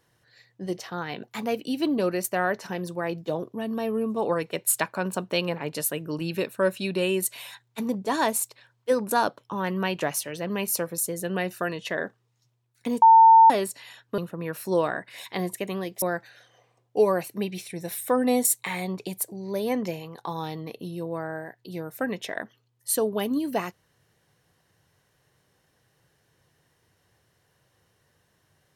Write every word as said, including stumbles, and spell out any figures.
the time. And I've even noticed there are times where I don't run my Roomba or it gets stuck on something and I just like leave it for a few days and the dust builds up on my dressers and my surfaces and my furniture. And it's moving from your floor and it's getting like or or maybe through the furnace and it's landing on your your furniture. So when you vacuum